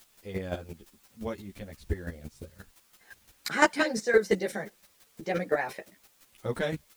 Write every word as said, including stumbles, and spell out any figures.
and what you can experience there. Hot Tongue serves a different demographic. Okay.